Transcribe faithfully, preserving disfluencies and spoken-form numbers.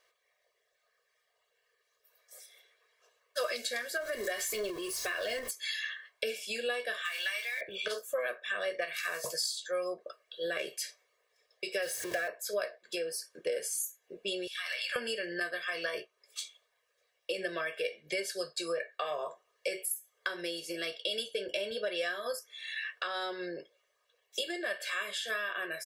So in terms of investing in these palettes, if you like a highlighter, look for a palette that has the strobe light, because that's what gives this B B highlight. You don't need another highlight in the market. This will do it all. It's amazing. Like anything anybody else, um, even Natasha, Ana,